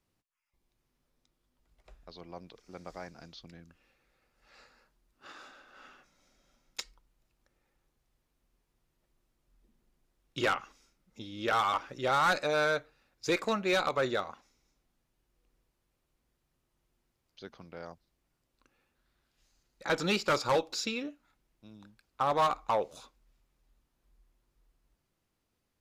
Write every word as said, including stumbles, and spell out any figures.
Also Land, Ländereien einzunehmen. Ja, ja, ja, äh, sekundär, aber ja. Sekundär. Also nicht das Hauptziel, hm. aber auch.